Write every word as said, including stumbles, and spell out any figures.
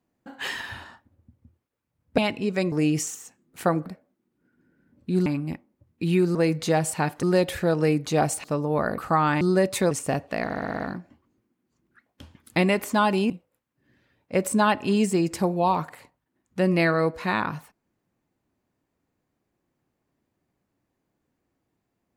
Can't even release from you. You literally just have to literally just the Lord crying, literally sit there. And it's not easy. It's not easy to walk the narrow path.